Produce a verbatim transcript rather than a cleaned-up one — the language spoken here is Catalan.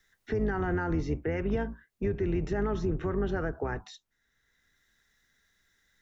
fent-ne l'anàlisi prèvia i utilitzant els informes adequats.